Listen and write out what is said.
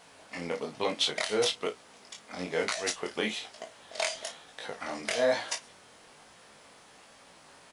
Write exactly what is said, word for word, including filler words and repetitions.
end up with a blunt circuit first, but there you go, very quickly cut around there.